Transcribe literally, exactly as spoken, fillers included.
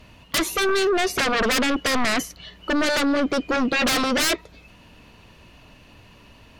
Asimismo se abordaron temas como la multiculturalidad,